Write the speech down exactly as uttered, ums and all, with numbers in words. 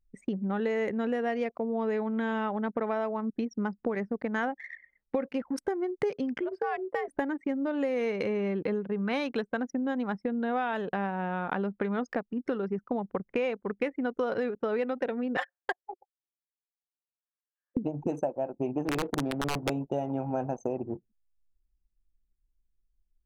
sí, no le no le daría como de una una probada a One Piece, más por eso que nada, porque justamente, incluso ahorita están haciéndole el el remake, le están haciendo animación nueva al a a los primeros capítulos, y es como, ¿por qué? ¿Por qué si no toda todavía no termina? Tienen que sacar tienen que seguir exprimiendo unos veinte años más la serie.